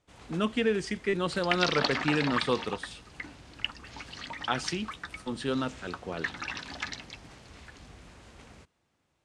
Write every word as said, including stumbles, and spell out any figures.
no quiere decir que no se van a repetir en nosotros. Así funciona tal cual.